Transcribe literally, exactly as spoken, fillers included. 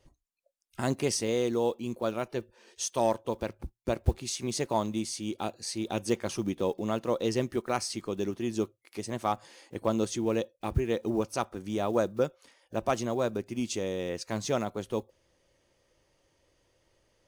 anche se lo inquadrate storto per, per pochissimi secondi si, a, si azzecca subito. Un altro esempio classico dell'utilizzo che se ne fa è quando si vuole aprire WhatsApp via web. La pagina web ti dice scansiona questo